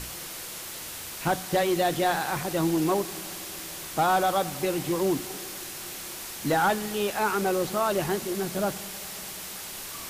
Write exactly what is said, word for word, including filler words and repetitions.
حتى إذا جاء أحدهم الموت قال رب ارجعون لعلي أعمل صالحا فيما تركت